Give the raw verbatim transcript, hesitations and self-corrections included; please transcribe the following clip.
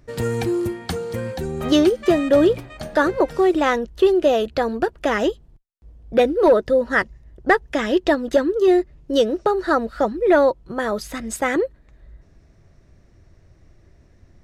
Dưới chân núi có một ngôi làng chuyên nghề trồng bắp cải. Đến mùa thu hoạch, bắp cải trông giống như những bông hồng khổng lồ màu xanh xám.